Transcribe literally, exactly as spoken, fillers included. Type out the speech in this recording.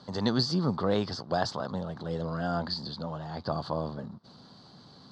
And then it was even great because Wes let me like lay them around because there's no one to act off of, and